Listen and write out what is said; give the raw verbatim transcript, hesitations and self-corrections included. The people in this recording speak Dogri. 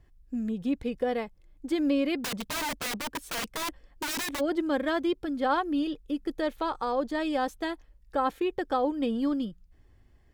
मिगी फिकर ऐ जे मेरे बजटै मताबक साइकल मेरी रोजमर्रा दी पंजाह् मील इक तरफा आओ जाई आस्तै काफी टकाऊ नेईं होनी।